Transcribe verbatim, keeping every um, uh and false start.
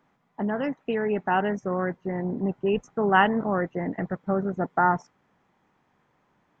Another theory about its origin negates the Latin origin and proposes a Basque.